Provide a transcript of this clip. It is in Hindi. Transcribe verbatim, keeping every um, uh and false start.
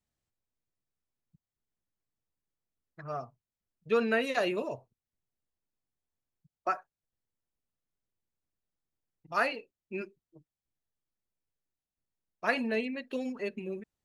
हाँ, जो नई आई हो। भा- भाई न- भाई नई में तुम एक मूवी